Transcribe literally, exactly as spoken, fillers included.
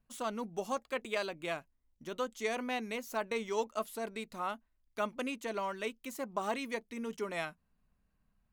ਸਾਨੂੰ ਬਹੁਤ ਘਟੀਆ ਲੱਗਿਆ ਜਦੋਂ ਚੇਅਰਮੈਨ ਨੇ ਸਾਡੇ ਯੋਗ ਅਫ਼ਸਰ ਦੀ ਥਾਂ ਕੰਪਨੀ ਚਲਾਉਣ ਲਈ ਕਿਸੇ ਬਾਹਰੀ ਵਿਅਕਤੀ ਨੂੰ ਚੁਣਿਆ।